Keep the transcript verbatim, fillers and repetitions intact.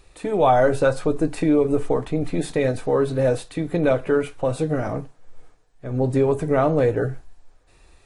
two wires. That's what the two of the fourteen two stands for, is it has two conductors plus a ground, and we'll deal with the ground later.